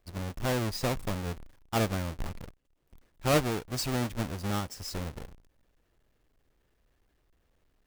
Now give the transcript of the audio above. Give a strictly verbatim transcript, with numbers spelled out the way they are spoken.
has been entirely self-funded out of my own pocket. However, this arrangement is not sustainable.